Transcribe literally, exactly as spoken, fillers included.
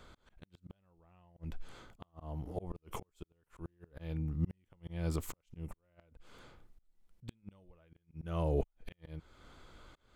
and just been around um, over the course of their career. And me coming in as a fresh new grad, didn't know what I didn't know. And